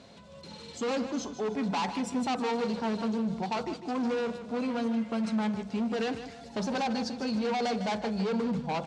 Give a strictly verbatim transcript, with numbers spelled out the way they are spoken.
सो so, कुछ OP back के skins आप लोगों को दिखा देता हूँ जो बहुत ही कूल है और पूरी वन पंच मैन की थीम पर है। सबसे पहले आप देख सकते हो ये वाला एक बैग, ये मुझे बहुत